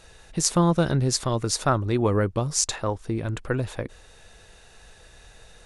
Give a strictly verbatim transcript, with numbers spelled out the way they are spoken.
His father and his father's family were robust, healthy, and prolific.